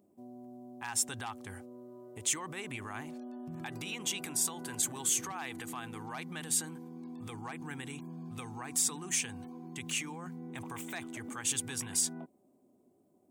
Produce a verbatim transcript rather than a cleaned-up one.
Ask the doctor. It's your baby, right? At D and G Consultants, we'll strive to find the right medicine, the right remedy, the right solution to cure and perfect your precious business.